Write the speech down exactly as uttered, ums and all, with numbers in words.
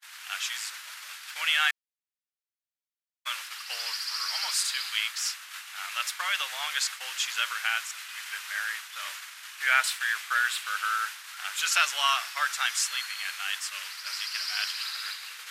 Uh, she's twenty-nine with a cold for almost two weeks. Um, that's probably the longest cold she's ever had since we've been married. So you ask for your prayers for her. Uh, just has a lot hard time sleeping at night. So as you can imagine, her